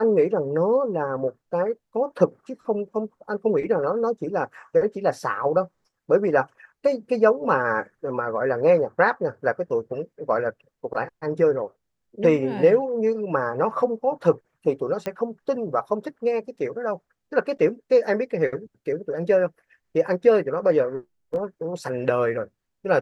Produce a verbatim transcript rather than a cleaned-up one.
anh nghĩ rằng nó là một cái có thực chứ không không anh không nghĩ rằng nó nó chỉ là nó chỉ là xạo đâu. Bởi vì là cái cái giống mà mà gọi là nghe nhạc rap nha, là cái tụi cũng gọi là thuộc lại ăn chơi rồi. Thì Đúng rồi. nếu như mà nó không có thực thì tụi nó sẽ không tin và không thích nghe cái kiểu đó đâu. Tức là cái kiểu cái em biết cái hiểu kiểu của tụi ăn chơi không? Thì ăn chơi tụi nó bây giờ nó, nó sành đời rồi. Tức là